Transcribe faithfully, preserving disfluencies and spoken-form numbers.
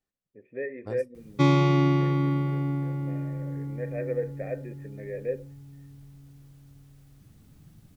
بتلاقي بس. فعلا ال- ال- ال- ما- الناس عايزة بقت تعدل في المجالات.